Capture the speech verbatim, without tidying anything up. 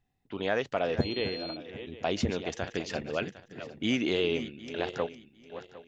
oportunidades para decir el, el país en el que estás pensando, ¿vale? Y eh, las preguntas